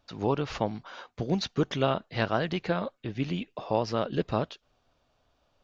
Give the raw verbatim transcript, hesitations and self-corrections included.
wurde vom Brunsbütteler Heraldiker Willi Horsa-Lippert